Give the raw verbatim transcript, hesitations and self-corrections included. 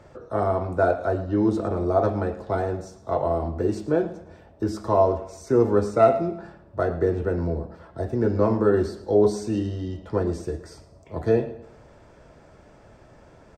um, that I use on a lot of my clients' um, basement is called Silver Satin by Benjamin Moore. I think the number is O C twenty-six, okay?